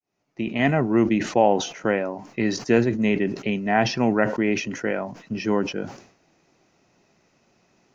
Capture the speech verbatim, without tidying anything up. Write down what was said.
The Anna Ruby Falls Trail is designated a National Recreation Trail in Georgia.